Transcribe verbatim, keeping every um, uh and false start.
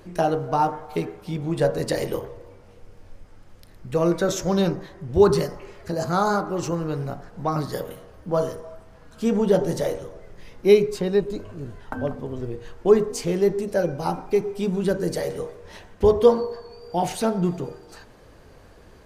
তার বাপকে কি বুঝাতে চাইল? জলটা শোনেন, বোঝেন, খালি হাঁ হাঁ করে শুনবেন না, বাঁশ যাবে। বলেন কি বুঝাতে চাইল? এই ছেলেটি অল্প করে দেবে, ওই ছেলেটি তার বাপকে কি বুঝাতে চাইল? প্রথম অপশান দুটো,